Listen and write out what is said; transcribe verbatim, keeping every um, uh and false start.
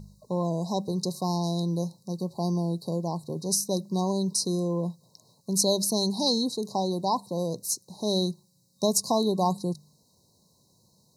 or helping to find like a primary care doctor. Just like knowing to, instead of saying, hey, you should call your doctor, it's, hey, let's call your doctor.